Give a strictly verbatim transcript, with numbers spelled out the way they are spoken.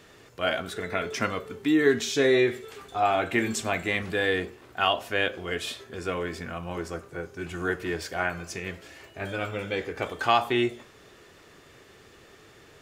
But I'm just gonna kind of trim up the beard, shave, uh, get into my game day outfit, which is always, you know, I'm always like the, the drippiest guy on the team. And then I'm gonna make a cup of coffee.